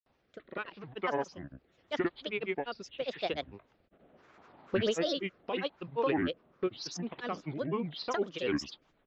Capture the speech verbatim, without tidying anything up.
We say fight the bullet, but sometimes wound soldiers.